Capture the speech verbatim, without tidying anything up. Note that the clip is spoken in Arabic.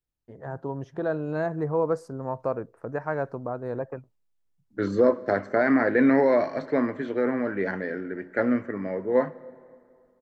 هتبقى مشكلة ان الاهلي هو بس اللي معترض، فدي حاجة هتبقى عادية. لكن بالظبط، هتفهم لان هو اصلا ما فيش غيرهم اللي يعني اللي بيتكلم في الموضوع.